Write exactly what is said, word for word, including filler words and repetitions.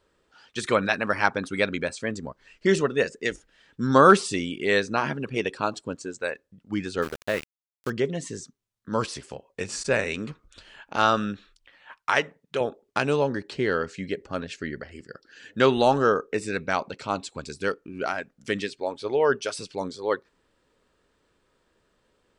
Just going, that never happened, so we got to be best friends anymore. Here's what it is. If mercy is not having to pay the consequences that we deserve to pay, forgiveness is merciful. It's saying, um, I don't, I no longer care if you get punished for your behavior. No longer is it about the consequences. There, uh, vengeance belongs to the Lord. Justice belongs to the Lord.